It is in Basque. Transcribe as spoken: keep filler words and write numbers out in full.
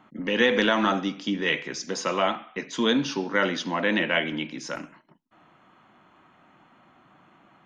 Bere belaunaldi-kideek ez bezala, ez zuen surrealismoaren eraginik izan.